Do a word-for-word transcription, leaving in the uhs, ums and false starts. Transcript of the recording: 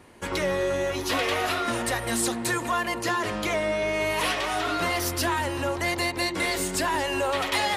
yeah, yeah. 딴 녀석들과는 다르게 내 스타일로 내 내 내 내 스타일로